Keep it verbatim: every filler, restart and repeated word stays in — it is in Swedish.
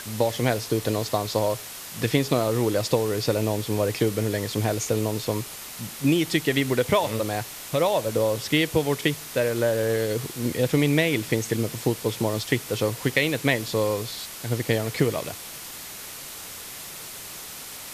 var som helst ute någonstans och har, det finns några roliga stories eller någon som var i klubben hur länge som helst eller någon som ni tycker vi borde prata mm. med, hör av er då. Skriv på vår Twitter eller jag tror min mail finns till och med på Fotbollsmorgons Twitter, så skicka in ett mail så kanske vi kan göra något kul av det.